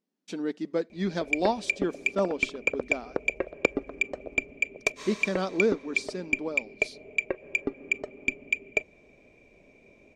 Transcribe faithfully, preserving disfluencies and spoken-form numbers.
Ricky, but you have lost your fellowship with God. He cannot live where sin dwells.